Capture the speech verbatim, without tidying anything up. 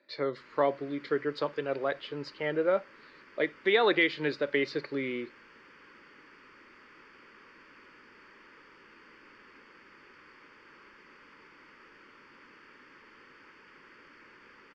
have probably triggered something at Elections Canada. Like, the allegation is that basically